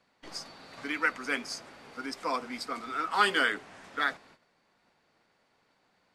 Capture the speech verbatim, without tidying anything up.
that it represents for this part of East London. And I know that